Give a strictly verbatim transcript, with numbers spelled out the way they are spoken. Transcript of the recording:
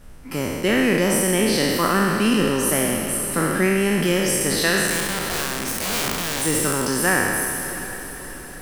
They're your destination for unbeatable savings, from premium gifts to shows, irresistible desserts.